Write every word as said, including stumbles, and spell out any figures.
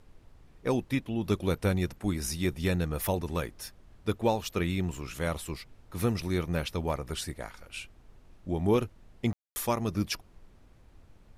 É o título da coletânea de poesia de Ana Mafalda Leite, da qual extraímos os versos que vamos ler nesta Hora das Cigarras. O amor, em forma de descoberta.